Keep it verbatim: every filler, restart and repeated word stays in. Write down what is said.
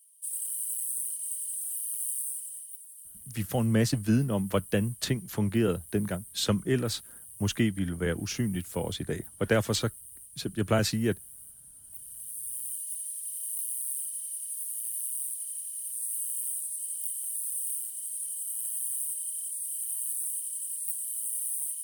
Vi får en masse viden om, hvordan ting fungerede dengang, som ellers måske ville være usynligt for os i dag. Og derfor så, så jeg plejer at sige, at